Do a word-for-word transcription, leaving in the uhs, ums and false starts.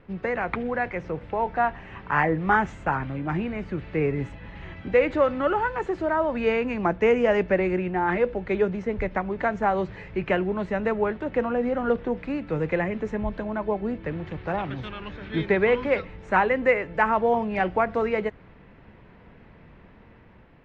temperatura que sofoca al más sano, imagínense ustedes. De hecho, no los han asesorado bien en materia de peregrinaje porque ellos dicen que están muy cansados y que algunos se han devuelto, es que no les dieron los truquitos de que la gente se monte en una guaguita en muchos tramos. No y usted ve que salen de Dajabón y al cuarto día ya